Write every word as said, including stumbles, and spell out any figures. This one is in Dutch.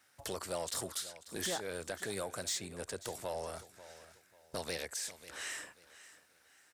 wel het goed. Dus ja. uh, daar kun je ook aan zien dat het toch wel, uh, wel werkt.